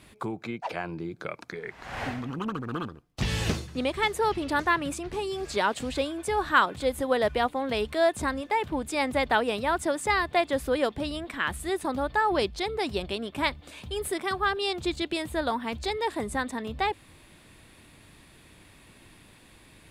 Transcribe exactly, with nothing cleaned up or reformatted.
Cookie Candy Cupcake。你没看错，平常大明星配音只要出声音就好。这次为了飙风雷哥，强尼戴普竟然在导演要求下，带着所有配音卡司从头到尾真的演给你看。因此看画面，这只变色龙还真的很像强尼戴普。